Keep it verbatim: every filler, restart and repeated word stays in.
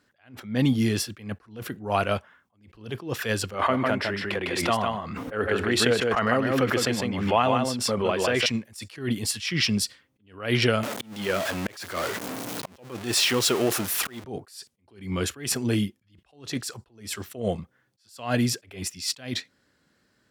and for many years has been a prolific writer on the political affairs of her home country, Kyrgyzstan. Erica's research primarily focusing on the violence, mobilization, and security institutions in Eurasia, India, and Mexico. On top of this, she also authored three books, including most recently, The Politics of Police Reform, Societies Against the State,